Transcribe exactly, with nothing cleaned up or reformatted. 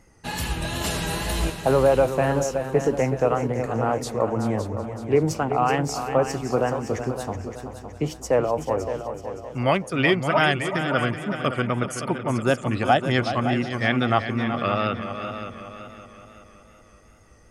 Hallo Werder-Fans, bitte denkt daran, den Kanal zu abonnieren. Lebenslang A eins freut sich über deine Unterstützung. Ich zähle auf euch. Moin zu Lebenslang A eins, ich bin aber im Fußballfilm noch mit Skup und Sepp und ich reite mir hier schon die Hände nach dem äh,